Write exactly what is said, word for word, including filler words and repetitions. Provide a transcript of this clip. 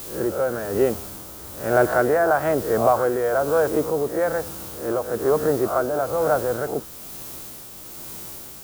Grito de Medellín. En la alcaldía de la gente, bajo el liderazgo de Fico Gutiérrez, el objetivo principal de las obras es recuperar